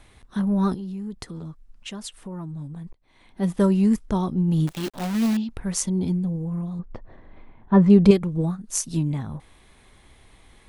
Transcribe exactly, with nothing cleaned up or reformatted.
I want you to look just for a moment as though you thought me the only person in the world, as you did once, you know.